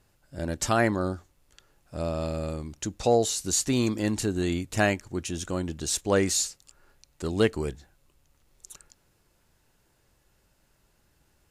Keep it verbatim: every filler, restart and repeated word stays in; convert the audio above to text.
and a timer uh, to pulse the steam into the tank, which is going to displace the liquid.